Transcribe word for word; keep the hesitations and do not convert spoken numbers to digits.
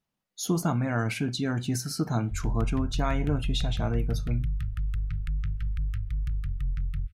苏萨梅尔是吉尔吉斯斯坦楚河州加依勒区下辖的一个村。